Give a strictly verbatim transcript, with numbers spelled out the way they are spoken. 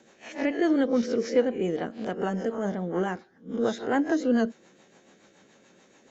Es tracta d'una construcció de pedra, de planta quadrangular, dues plantes i una